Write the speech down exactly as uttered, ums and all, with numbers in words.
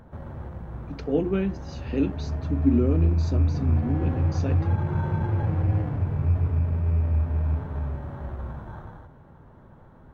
It always helps to be learning something new and exciting.